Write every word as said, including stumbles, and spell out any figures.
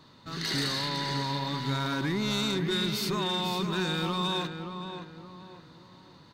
یا غریب صابرا